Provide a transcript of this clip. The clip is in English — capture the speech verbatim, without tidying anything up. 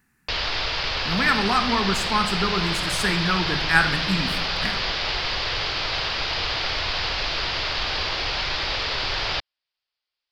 And we have a lot more responsibilities to say no than Adam and Eve had.